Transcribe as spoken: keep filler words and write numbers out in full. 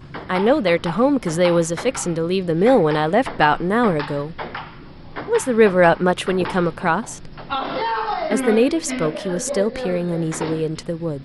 I know they're to home 'cause they was a-fixin' to leave the mill when I left 'bout an hour ago. Was the river up much when you come across? As the native spoke, he was still peering uneasily into the woods.